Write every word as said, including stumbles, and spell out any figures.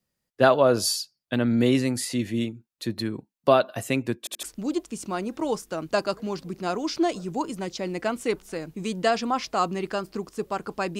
That was an amazing C V to do. But I think that... Будет весьма непросто, так как может быть нарушена его изначальная концепция. Ведь даже масштабная реконструкция Парка Победы